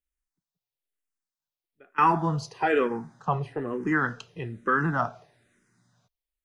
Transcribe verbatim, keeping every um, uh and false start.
The album's title comes from a lyric in Burn It Up.